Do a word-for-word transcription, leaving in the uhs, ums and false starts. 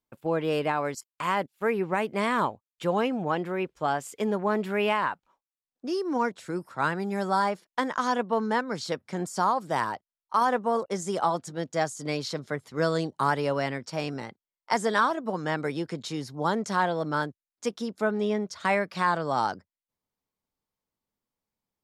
forty-eight hours ad-free right now. Join Wondery Plus in the Wondery app. Need more true crime in your life? An Audible membership can solve that. Audible is the ultimate destination for thrilling audio entertainment. As an Audible member, you could choose one title a month to keep from the entire catalog.